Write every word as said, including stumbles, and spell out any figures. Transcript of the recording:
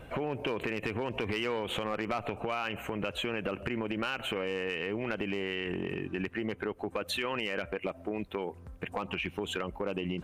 Conto, tenete conto che io sono arrivato qua in fondazione dal primo di marzo e una delle, delle prime preoccupazioni era per l'appunto, per quanto ci fossero ancora degli